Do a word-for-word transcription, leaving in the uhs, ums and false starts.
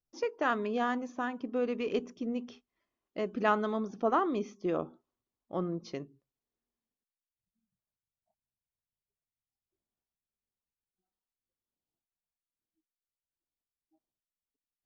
Gerçekten mi? Yani sanki böyle bir etkinlik e, planlamamızı falan mı istiyor onun için?